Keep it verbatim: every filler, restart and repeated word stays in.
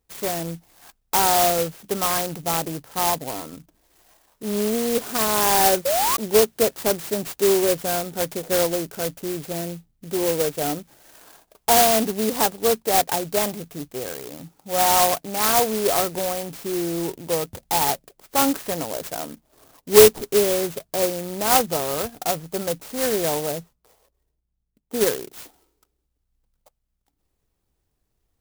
of the mind-body problem. We have looked at substance dualism, particularly Cartesian dualism, and we have looked at identity theory. Well, now we are going to look at functionalism, which is another of the materialist theories.